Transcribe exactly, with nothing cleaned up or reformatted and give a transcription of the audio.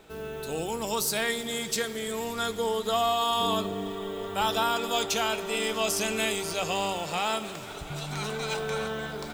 تو اون حسینی که میون گودال بغل وا کردی واسه نیزه ها هم